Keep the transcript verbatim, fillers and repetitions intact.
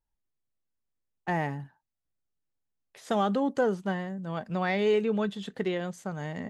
É, que são adultas, né? Não é, não é ele e um monte de criança, né?